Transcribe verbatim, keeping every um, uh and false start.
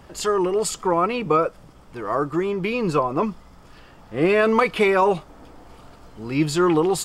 It's are a little scrawny, but there are green beans on them. And my kale, leaves are a little